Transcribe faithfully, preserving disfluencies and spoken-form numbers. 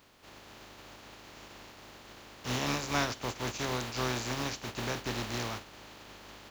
я не знаю что случилось джой извини что тебя перебила